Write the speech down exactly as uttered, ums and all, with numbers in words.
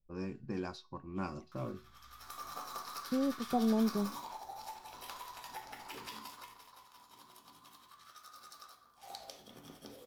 de, de las jornadas, ¿sabes? Sí, totalmente.